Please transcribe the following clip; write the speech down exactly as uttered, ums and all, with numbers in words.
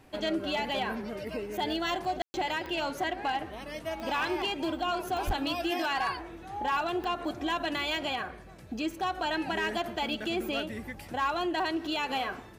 आयोजन किया गया। शनिवार को दशहरा के अवसर पर ग्राम के दुर्गा उत्सव समिति द्वारा रावण का पुतला बनाया गया, जिसका परंपरागत तरीके से रावण दहन किया गया।